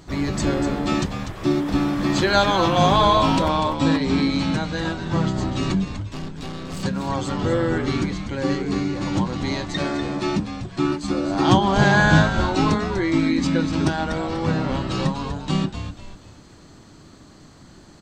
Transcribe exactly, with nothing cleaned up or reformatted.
Be a turd. Sit out on a log all day, nothing much to do. Sit and watch the birdies play. I wanna be a turd. So I don't have no worries, cause no matter where I'm